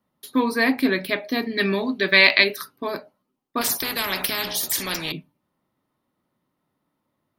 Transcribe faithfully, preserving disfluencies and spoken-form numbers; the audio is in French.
On supposait que le capitaine Nemo devait être posté dans la cage du timonier.